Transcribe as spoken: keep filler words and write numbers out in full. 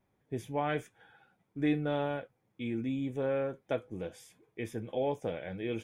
His wife, Lina Ilieva Douglas, is an author and illustrator.